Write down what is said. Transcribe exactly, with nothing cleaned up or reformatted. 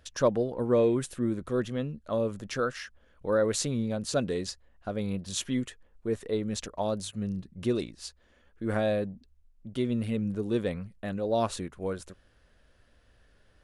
Trouble arose through the clergyman of the church where I was singing on Sundays, having a dispute with a Mister Osmond Gillies, who had given him the living, and a lawsuit was the